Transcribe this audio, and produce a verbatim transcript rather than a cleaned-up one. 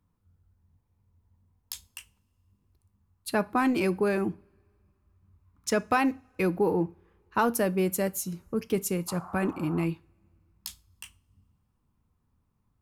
Cappan e go'o, cappan e go'o hauta be tati hokkete cappan e nai.